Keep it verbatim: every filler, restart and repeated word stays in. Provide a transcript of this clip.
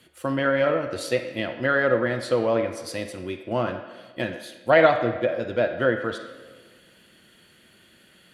from Mariota. The Saint, you know, Mariota ran so well against the Saints in Week One, and it's right off the the bat, very first